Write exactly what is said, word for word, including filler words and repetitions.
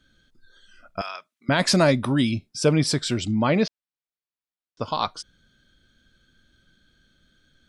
Uh, Max and I agree. seventy-sixers minus the Hawks.